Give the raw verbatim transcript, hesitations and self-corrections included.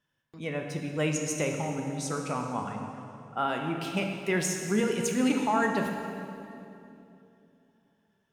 You know, to be lazy, stay home and research online. Uh, you can't there's really it's really hard to